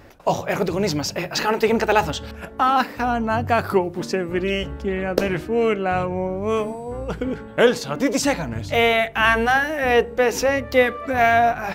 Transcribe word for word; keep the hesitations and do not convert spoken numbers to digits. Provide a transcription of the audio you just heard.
Ωχ, έρχονται οι γονείς μας. Ε, ας κάνουμε ότι έγινε κατά λάθος. Αχ, Άννα, κακό που σε βρήκε, αδερφούλα μου. Έλσα, τι της έκανες? Ε, Άννα, ε, πέσε και... Ε,